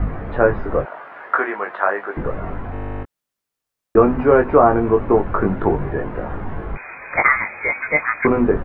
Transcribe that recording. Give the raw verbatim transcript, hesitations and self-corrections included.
잘 쓰거나 그림을 잘 그리거나 연주할 줄 아는 것도 큰 도움이 된다. 보는데